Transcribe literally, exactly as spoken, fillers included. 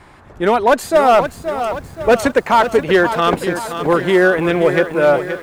You know what? Let's uh, let's uh, let's hit the cockpit here, Tom, since we're here, and then we'll hit the